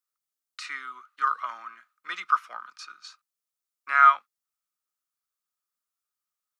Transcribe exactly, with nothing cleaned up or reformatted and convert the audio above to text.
to your own MIDI performances. Now,